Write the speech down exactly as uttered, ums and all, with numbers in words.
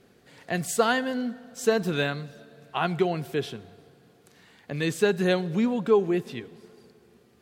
And Simon said to them, I'm going fishing. And they said to him, we will go with you.